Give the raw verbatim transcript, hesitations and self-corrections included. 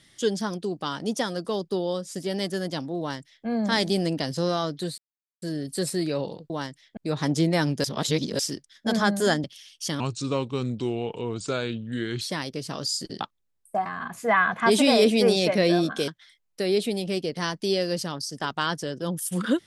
顺畅度吧，你讲的够多，时间内真的讲不完，嗯，他一定能感受到就是是这是有玩有含金量的学习的事，嗯，那他自然想要知道更多，而再约下一个小时吧。对啊，是啊，他也许也许你也可以给，对，也许你可以给他第二个小时打八折这种服